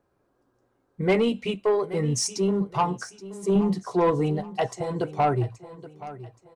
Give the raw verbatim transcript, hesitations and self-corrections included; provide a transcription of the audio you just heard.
Many people in steampunk-themed clothing attend a party.